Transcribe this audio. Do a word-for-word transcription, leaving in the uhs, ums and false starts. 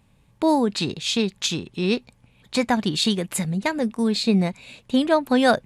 不只是纸。这到底是一个怎么样的故事呢？听众朋友